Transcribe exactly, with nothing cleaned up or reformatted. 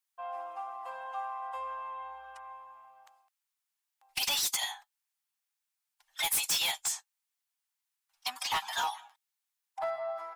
Gedichte. Rezitiert im Klangraum.